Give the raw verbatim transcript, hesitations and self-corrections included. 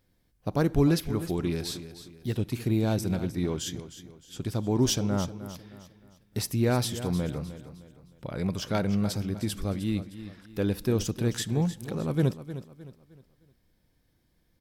Θα πάρει πολλές πληροφορίες για το τι χρειάζεται να βελτιώσει, στο τι θα μπορούσε να εστιάσει στο μέλλον. Παραδείγματος χάρη, ένας αθλητής που θα βγει τελευταίος στο τρέξιμο, καταλαβαίνετε